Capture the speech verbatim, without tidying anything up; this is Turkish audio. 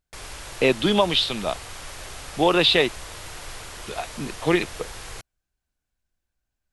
E, duymamıştım da. Bu arada şey...